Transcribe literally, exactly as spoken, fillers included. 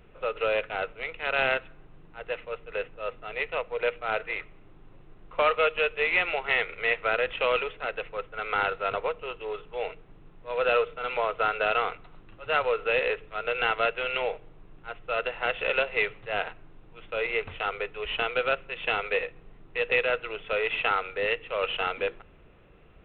استاد قزوین کرج، حد فاصله ساسانی تا پل فردید. کارگاه جاده مهم محور چالوس حد فاصله مرزن‌آباد تا زوزبون واقع در استان مازندران تا دوازده اسفند نود و نه از ساعت هشت الی هفده روزهای یک شنبه، دوشنبه و سه شنبه به غیر از روزهای شنبه، چهارشنبه